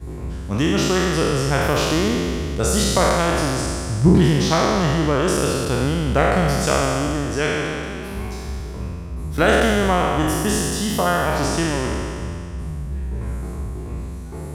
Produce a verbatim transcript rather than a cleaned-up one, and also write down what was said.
Und dementsprechend sollten Sie halt verstehen, dass Sichtbarkeit wirklich entscheidend hierbei ist als Unternehmen. Da können soziale Medien sehr gut helfen. Vielleicht gehen wir mal jetzt ein bisschen tiefer ein auf das Thema